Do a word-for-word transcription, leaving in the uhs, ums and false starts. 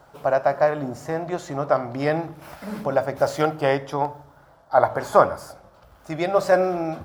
para atacar el incendio, sino también por la afectación que ha hecho a las personas. Si bien no se han